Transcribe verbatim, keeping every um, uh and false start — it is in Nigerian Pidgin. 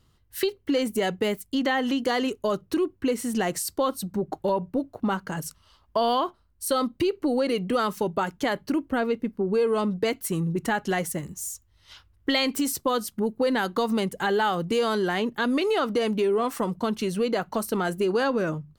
fit place their bets either legally or through places like sports book or bookmakers, or some people wey dey do am for backyard through private people wey run betting without license. Plenty sports book wey na government allow dey online, and many of them dey run from countries wey their customers dey well well.